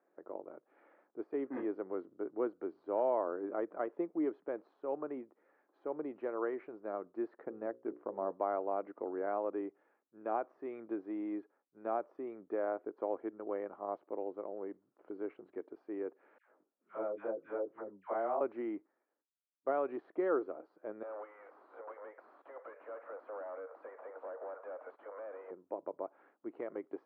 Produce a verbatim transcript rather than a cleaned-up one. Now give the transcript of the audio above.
I call that. The safetyism was was bizarre. I I think we have spent so many so many generations now disconnected from our biological reality, not seeing disease, not seeing death. It's all hidden away in hospitals, and only physicians get to see it. Uh, that, that when biology biology scares us, and then we we make stupid judgments around it and say things like one death is too many, and blah blah blah. We can't make decisions.